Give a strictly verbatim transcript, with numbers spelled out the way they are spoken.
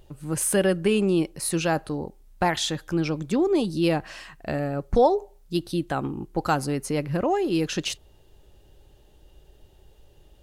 В середині сюжету перших книжок Дюни є е, Пол, який там показується як герой, і якщо